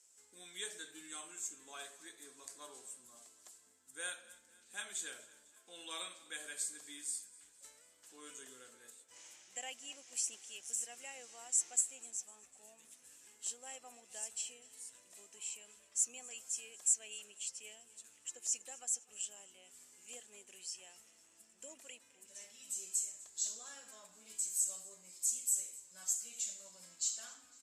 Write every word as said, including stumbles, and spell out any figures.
ümumiyyətlə dünyamız üçün layiqli evlatlar olsunlar və həmişə onların bəhrəsini biz doyunca görə bilək. Дорогие выпускники, поздравляю вас с последним звонком. Желаю вам удачи в будущем, смело идти к своей мечте, чтобы всегда вас окружали верные друзья. Добрый путь. Дорогие дети, желаю вам вылететь свободной птицей навстречу новым мечтам